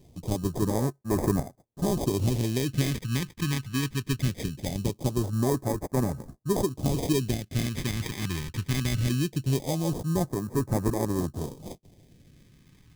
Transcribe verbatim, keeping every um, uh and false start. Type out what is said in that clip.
Coverage without, listen up. CarShield has a low-cost, next-to-next vehicle protection plan that covers more parts than ever. Visit carshield dot com slash audio to find out how you can pay almost nothing for covered auto repairs.